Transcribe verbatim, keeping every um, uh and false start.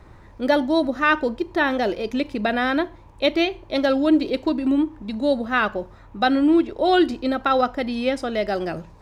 ngal goobu haako gittangal e lekki banana ete e ngal wondi e koɓi mum di goobu haako bananuuji oldi ina pawa kadi yeeso legal ngal